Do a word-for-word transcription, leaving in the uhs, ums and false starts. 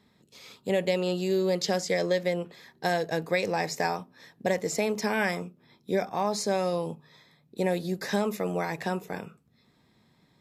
You know, Damian, you and Chelsea are living a, a great lifestyle. But at the same time, you're also, you know, you come from where I come from.